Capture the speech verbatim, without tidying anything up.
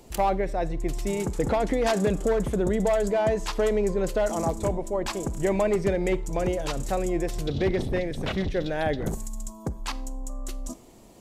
Progress, as you can see. The concrete has been poured for the rebars, guys. Framing is gonna start on October fourteenth. Your money's gonna make money, and I'm telling you, this is the biggest thing. It's the future of Niagara.